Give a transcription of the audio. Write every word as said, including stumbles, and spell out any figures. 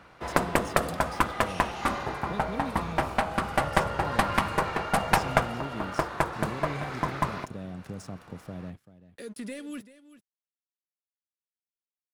Philosophical Friday. Friday. Uh, today we'll.